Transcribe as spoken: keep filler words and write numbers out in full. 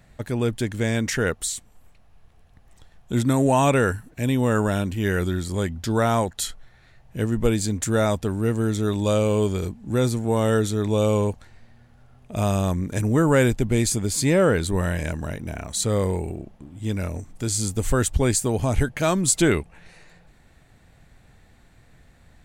Apocalyptic van trips. There's no water anywhere around here. There's like drought. Everybody's in drought. The rivers are low. The reservoirs are low. Um, and we're right at the base of the Sierras where I am right now. So, you know, this is the first place the water comes to.